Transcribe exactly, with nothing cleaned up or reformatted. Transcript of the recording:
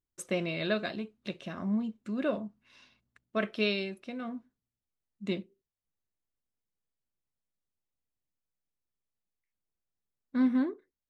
Sostener el hogar le, le queda muy duro, porque es que no. De, Ujú.